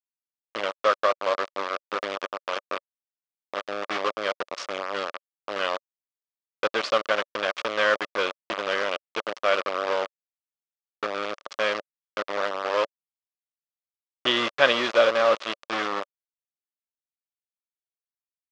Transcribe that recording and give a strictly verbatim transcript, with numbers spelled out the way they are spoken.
you know, star-crossed lovers living in different places, and be looking up at the same moon, you know, that there's some kind of connection there, because even though you're on a different side of the world, the moon's the same everywhere in the world. He kind of used that analogy to